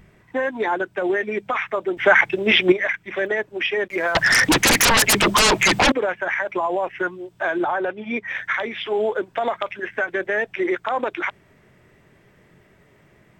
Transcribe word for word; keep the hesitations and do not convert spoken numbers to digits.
ثانية على التوالي تحتضن ساحة النجمي احتفالات مشابهة لتلك التي تقام في كبرى ساحات العواصم العالمية، حيث انطلقت الاستعدادات لإقامة الحفل